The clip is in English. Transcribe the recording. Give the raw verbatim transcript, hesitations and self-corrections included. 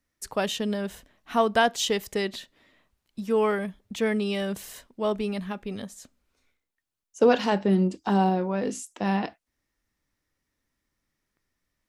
this question of how that shifted your journey of well-being and happiness. So what happened uh, was that